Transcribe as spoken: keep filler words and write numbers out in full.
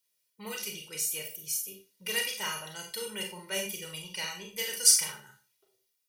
Molti di questi artisti gravitavano attorno ai conventi domenicani della Toscana.